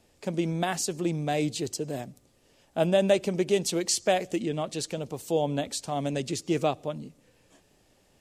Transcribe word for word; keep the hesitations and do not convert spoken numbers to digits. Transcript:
can be massively major to them. And then they can begin to expect that you're not just going to perform next time, and they just give up on you.